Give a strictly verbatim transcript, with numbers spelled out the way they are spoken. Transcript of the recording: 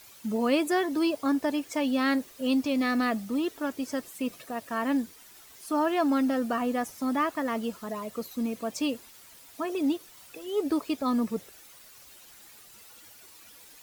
Voyager दुई अन्तरिक्ष यान एन्टेनामा दुई प्रतिशत सिफ्टका कारण सौर्यमण्डल बाहिर सदाका लागि हराएको सुनेपछि मैले निकै दुखित अनुभूत